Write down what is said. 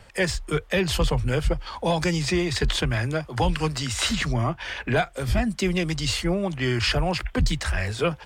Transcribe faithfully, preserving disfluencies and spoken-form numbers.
S E L soixante-neuf ont organisé cette semaine, vendredi six juin, la vingt et unième édition du Challenge Petit treize.